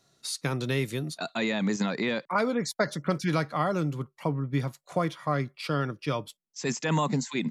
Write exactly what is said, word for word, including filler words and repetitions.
Scandinavians. Uh, I am, isn't it? Yeah. I would expect a country like Ireland would probably have quite high churn of jobs. So it's Denmark and Sweden.